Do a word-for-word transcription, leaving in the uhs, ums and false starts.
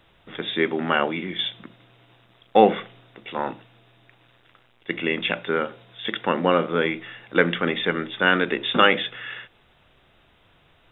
foreseeable male use of the plant. Particularly in Chapter six point one of the eleven twenty-seven standard, it states